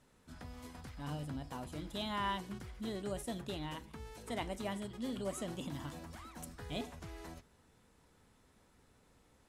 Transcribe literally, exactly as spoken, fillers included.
然后什么倒悬天啊、日落圣殿啊，这两个居然是日落圣殿啊！哎，